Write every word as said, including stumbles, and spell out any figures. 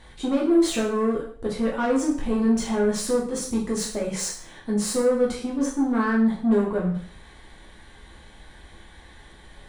She made no struggle, but her eyes of pain and terror sought the speaker's face, and saw that he was the man Nogam.